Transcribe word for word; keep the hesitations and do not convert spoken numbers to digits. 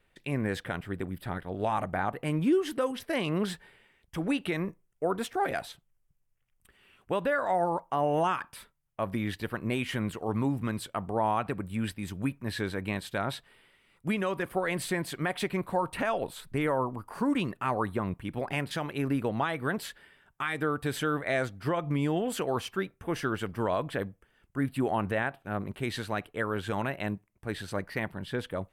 in this country that we've talked a lot about and use those things to weaken or destroy us. Well, there are a lot of these different nations or movements abroad that would use these weaknesses against us. We know that, for instance, Mexican cartels, they are recruiting our young people and some illegal migrants either to serve as drug mules or street pushers of drugs. I briefed you on that um, in cases like Arizona and places like San Francisco.